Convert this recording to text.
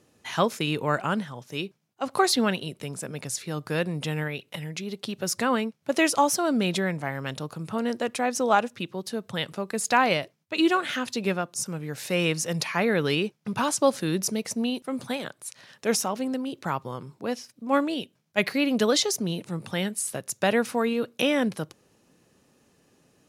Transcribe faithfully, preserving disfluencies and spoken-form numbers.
healthy or unhealthy. Of course, we want to eat things that make us feel good and generate energy to keep us going, but there's also a major environmental component that drives a lot of people to a plant-focused diet. But you don't have to give up some of your faves entirely. Impossible Foods makes meat from plants. They're solving the meat problem with more meat by creating delicious meat from plants that's better for you and the